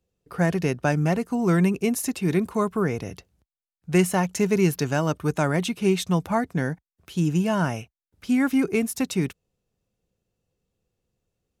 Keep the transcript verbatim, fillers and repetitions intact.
Accredited by Medical Learning Institute, Incorporated. This activity is developed with our educational partner, P V I, Peerview Institute.